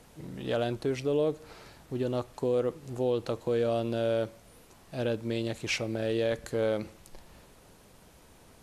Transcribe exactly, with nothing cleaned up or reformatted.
jelentős dolog. Ugyanakkor voltak olyan eredmények is, amelyek